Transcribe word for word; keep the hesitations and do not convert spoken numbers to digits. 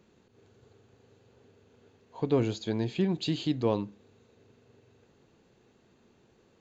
художественный фильм тихий дон